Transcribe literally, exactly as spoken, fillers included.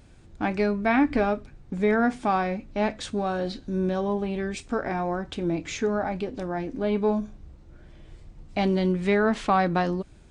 I go back up, verify X was milliliters per hour to make sure I get the right label, and then verify by